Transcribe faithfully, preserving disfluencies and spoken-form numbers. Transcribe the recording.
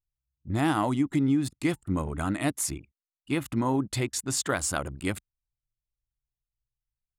Now you can use gift mode on Etsy. Gift mode takes the stress out of gift